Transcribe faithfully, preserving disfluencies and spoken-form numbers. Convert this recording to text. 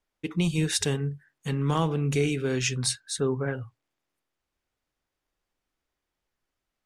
Whitney Houston and Marvin Gaye versions so well.